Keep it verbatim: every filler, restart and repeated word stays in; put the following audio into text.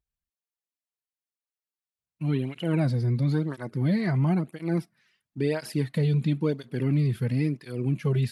Oye, muchas gracias. Entonces, mira, te voy a llamar apenas vea si es que hay un tipo de pepperoni diferente o algún chorizo